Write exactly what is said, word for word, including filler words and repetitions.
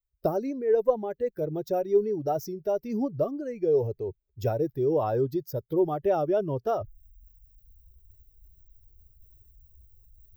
તાલીમ મેળવવા માટે કર્મચારીઓની ઉદાસીનતાથી હું દંગ રહી ગયો હતો જ્યારે તેઓ આયોજિત સત્રો માટે આવ્યા નહોતા.